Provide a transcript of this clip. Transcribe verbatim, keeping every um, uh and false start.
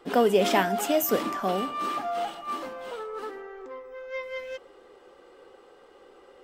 构件上切笋头。